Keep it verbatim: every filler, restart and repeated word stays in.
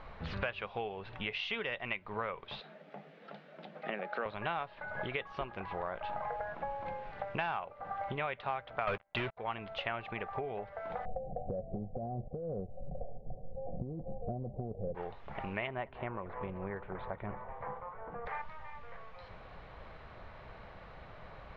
special holes. You shoot it and it grows. And if it grows enough, you get something for it. Now, you know I talked about Duke wanting to challenge me to pool. Guess who's downstairs? Duke on the pool table. And man, that camera was being weird for a second.